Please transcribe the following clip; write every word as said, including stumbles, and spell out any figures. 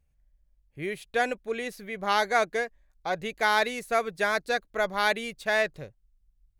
Houston police विभागक अधिकारीसब जाँचक प्रभारी छथि।